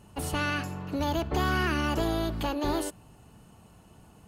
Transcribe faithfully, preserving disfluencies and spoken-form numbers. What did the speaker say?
मेरे प्यारे गणेश।